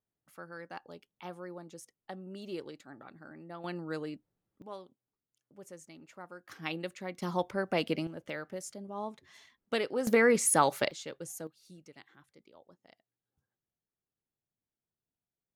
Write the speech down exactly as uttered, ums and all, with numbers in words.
for her that like everyone just immediately turned on her. No one really, well, what's his name? Trevor kind of tried to help her by getting the therapist involved, but it was very selfish. It was so he didn't have to deal with it.